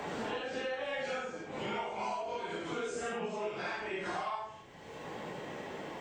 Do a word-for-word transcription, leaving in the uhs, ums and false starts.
You know, although you put symbols on that in car,